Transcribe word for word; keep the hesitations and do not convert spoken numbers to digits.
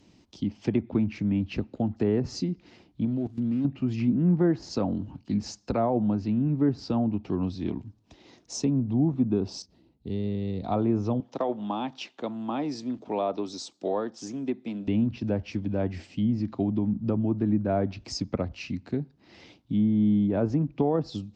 que frequentemente acontece em movimentos de inversão, aqueles traumas em inversão do tornozelo. Sem dúvidas, é a lesão traumática mais vinculada aos esportes, independente da atividade física ou do, da modalidade que se pratica. E as entorses do